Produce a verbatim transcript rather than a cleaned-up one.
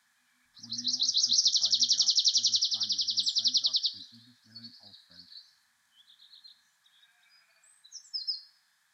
Julio ist ein Verteidiger, der durch seinen hohen Einsatz und Siegeswillen auffällt.